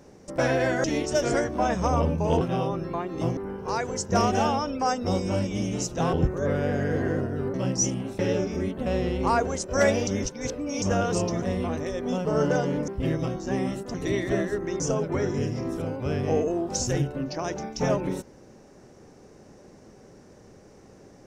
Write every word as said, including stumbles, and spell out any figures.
Spare Jesus heard my humble on my knee. I was down on my knees, down prayer, my knees every day. I was praying Jesus to my heavy burdens, hear my saying to hear me away. Oh, Satan tried to tell me